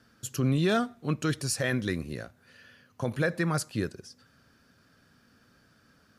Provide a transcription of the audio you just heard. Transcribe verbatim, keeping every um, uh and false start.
das Turnier und durch das Handling hier komplett demaskiert ist.